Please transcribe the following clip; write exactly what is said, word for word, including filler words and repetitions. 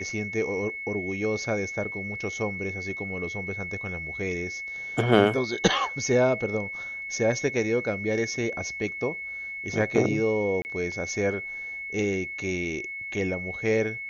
se siente or- orgullosa de estar con muchos hombres, así como los hombres antes con las mujeres. Ajá. Entonces, se ha, perdón, se ha este querido cambiar ese aspecto y se ha Ajá. querido pues hacer eh, que, que la mujer